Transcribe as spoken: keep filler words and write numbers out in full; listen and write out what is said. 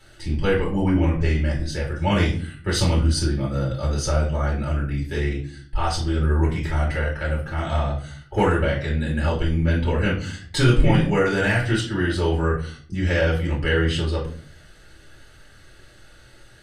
team player, but will we want to pay Matthew Stafford money for someone who's sitting on the on the sideline underneath a possibly under a rookie contract kind of uh, quarterback and, and helping mentor him to the point where then after his career is over, you have, you know, Barry shows up